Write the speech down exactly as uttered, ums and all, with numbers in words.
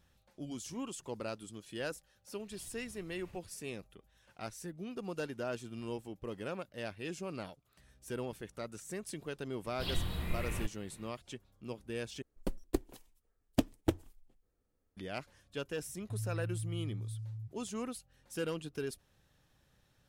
Os juros cobrados no FIES são de seis vírgula cinco por cento. A segunda modalidade do novo programa é a regional. Serão ofertadas cento e cinquenta mil vagas para as regiões Norte, Nordeste de até cinco salários mínimos. Os juros serão de três por cento.